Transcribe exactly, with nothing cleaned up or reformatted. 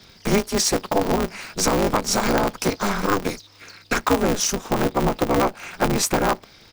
pět set korun zalévat zahrádky a hroby. Takové sucho nepamatovala ani stará